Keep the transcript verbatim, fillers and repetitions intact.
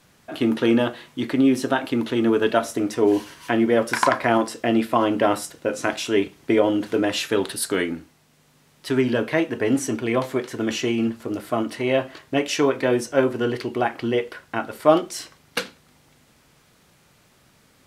vacuum cleaner, you can use a vacuum cleaner with a dusting tool and you'll be able to suck out any fine dust that's actually beyond the mesh filter screen. To relocate the bin, simply offer it to the machine from the front here. Make sure it goes over the little black lip at the front.